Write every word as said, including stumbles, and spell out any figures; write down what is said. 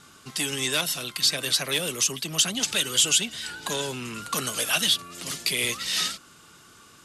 continuidad al que se ha desarrollado en los últimos años, pero eso sí, con, con novedades, porque